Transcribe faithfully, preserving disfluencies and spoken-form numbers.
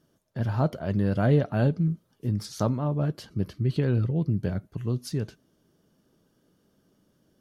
Er hat eine Reihe Alben in Zusammenarbeit mit Michael Rodenberg produziert.